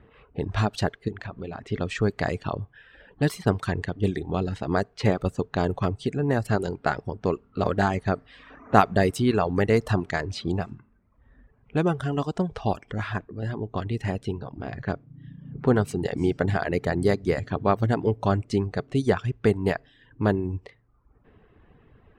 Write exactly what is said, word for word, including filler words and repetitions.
เห็นภาพชัดขึ้นครับเวลาที่เราช่วยไกด์เขาและที่สำคัญครับอย่าลืมว่าเราสามารถแชร์ประสบการณ์ความคิดและแนวทางต่างๆของตัวเราได้ครับตราบใดที่เราไม่ได้ทำการชี้นำและบางครั้งเราก็ต้องถอดรหัสวัฒนธรรมองค์กรที่แท้จริงออกมาครับผู้นำส่วนใหญ่มีปัญหาในการแยกแยะครับว่าวัฒนธรรมองค์กรจริงกับที่อยากให้เป็นเนี่ยมัน